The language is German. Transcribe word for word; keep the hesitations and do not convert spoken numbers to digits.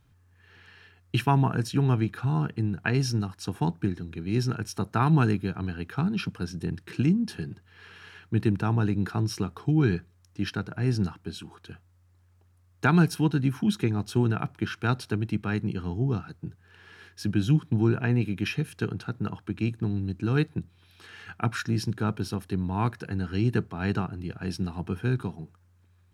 Ich war mal als junger Vikar in Eisenach zur Fortbildung gewesen, als der damalige amerikanische Präsident Clinton mit dem damaligen Kanzler Kohl die Stadt Eisenach besuchte. Damals wurde die Fußgängerzone abgesperrt, damit die beiden ihre Ruhe hatten. Sie besuchten wohl einige Geschäfte und hatten auch Begegnungen mit Leuten. Abschließend gab es auf dem Markt eine Rede beider an die Eisenacher Bevölkerung.